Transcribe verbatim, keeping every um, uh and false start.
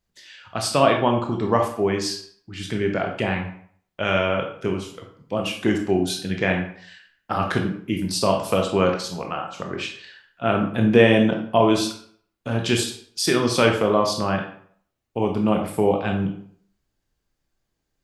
I started one called the Rough Boys, which was going to be about a gang. Uh, there was a bunch of goofballs in a gang. And I couldn't even start the first word because I thought, nah, it's rubbish. Um, and then I was uh, just sitting on the sofa last night or the night before, and